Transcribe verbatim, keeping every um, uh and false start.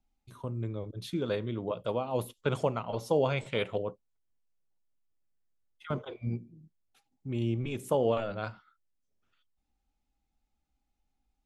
อีกคนหนึ่งอะมันชื่ออะไรไม่รู้อะแต่ว่าเอาเป็นคนอะเอาโซ่ให้เคโทสที่มันเป็นมีมีดโซ่อะนะ